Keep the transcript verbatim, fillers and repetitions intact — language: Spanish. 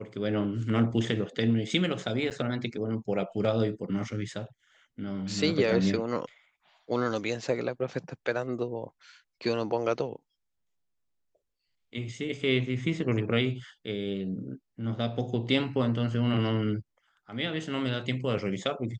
porque bueno, no le puse los términos, y sí me los sabía, solamente que bueno, por apurado y por no revisar, no, no Sí, lo y a veces respondía. uno, uno no piensa que la profe está esperando que uno ponga todo. Y sí, es que es difícil porque por ahí eh, nos da poco tiempo, entonces uno no... A mí a veces no me da tiempo de revisar porque